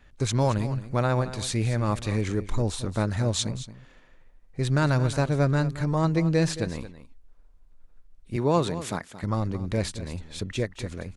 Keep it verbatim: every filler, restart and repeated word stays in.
This morning, when I went to see him after his repulse of Van Helsing, his manner was that of a man commanding destiny. He was, in fact, commanding destiny, subjectively.